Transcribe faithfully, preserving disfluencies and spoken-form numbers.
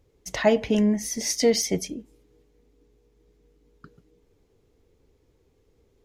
Taiping's sister city.